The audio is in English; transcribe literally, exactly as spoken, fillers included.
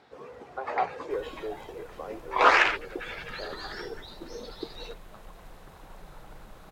I have to mention it, right?